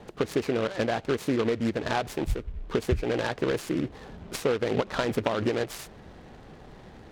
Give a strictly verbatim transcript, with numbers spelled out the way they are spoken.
precision or, and accuracy, or maybe even absence of precision and accuracy serving? What kinds of arguments